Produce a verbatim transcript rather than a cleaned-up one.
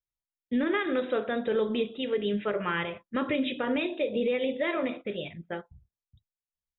Non hanno soltanto l'obiettivo di informare, ma principalmente di realizzare un'esperienza.